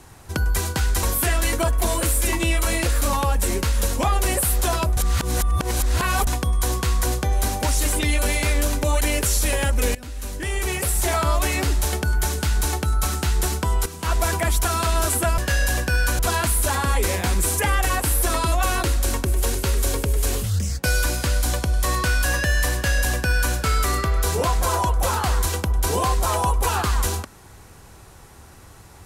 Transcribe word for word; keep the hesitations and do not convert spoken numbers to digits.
Целый год пусть не выходит, он из топ. Пусть счастливым будет щедрым и веселым. А пока что запасаемся рассолом. Опа-опа, опа-опа.